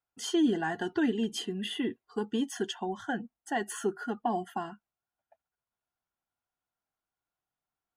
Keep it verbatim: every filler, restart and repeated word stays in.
期以来的对立情绪和彼此仇恨在此刻爆发。